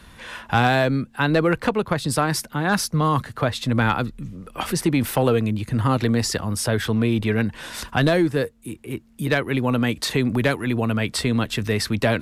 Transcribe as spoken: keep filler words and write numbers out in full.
Um, and there were a couple of questions. I asked, I asked Mark a question about, I've obviously been following, and you can hardly miss it on social media. And I know that it, it, you don't really want to make too, we don't really want to make too much of this. We don't